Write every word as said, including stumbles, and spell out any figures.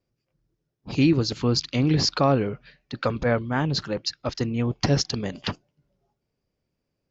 He was the first English scholar to compare manuscripts of the New Testament.